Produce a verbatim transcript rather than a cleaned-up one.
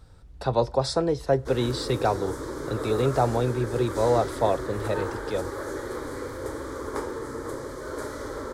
Cafodd gwasanaethau brys eu galw yn dilyn damwain ddifrifol ar ffordd yn Ngheredigion.